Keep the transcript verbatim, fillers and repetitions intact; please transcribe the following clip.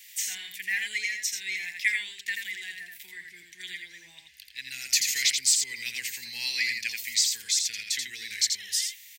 um, for Natalie yet. So, yeah, Carol definitely led that forward group really, really well. And uh, two freshmen scored, another from Molly and Delphise first. Uh, two really nice goals.